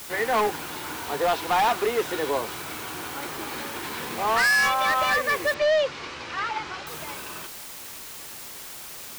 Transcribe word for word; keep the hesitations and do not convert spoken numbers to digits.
Sei não, mas eu acho que vai abrir esse negócio. Ai, ai meu Deus, vai subir!